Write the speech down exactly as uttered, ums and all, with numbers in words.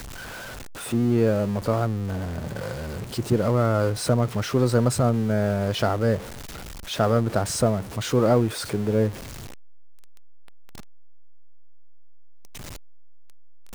في مطاعم كتير قوي سمك مشهورة، زي مثلا شعبان. شعبان بتاع السمك مشهور قوي في اسكندرية.